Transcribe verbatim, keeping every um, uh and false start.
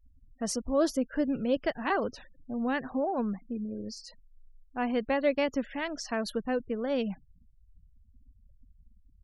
I suppose they couldn't make it out, and went home, he mused. I had better get to Frank's house without delay.